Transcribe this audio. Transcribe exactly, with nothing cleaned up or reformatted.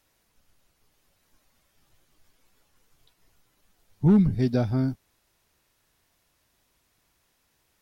Houmm-he da heñv.